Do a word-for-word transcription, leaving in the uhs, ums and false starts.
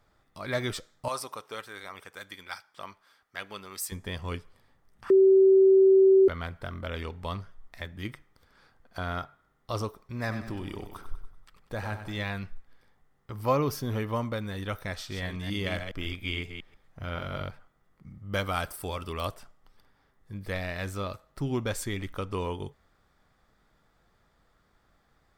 A legalábbis azok a történetek, amiket eddig láttam, megmondom őszintén, hogy bementem bele jobban eddig, azok nem túl jók. Tehát ilyen valószínű, hogy van benne egy rakás ilyen jé er pé gé bevált fordulat, de ez a túlbeszélik a dolgok,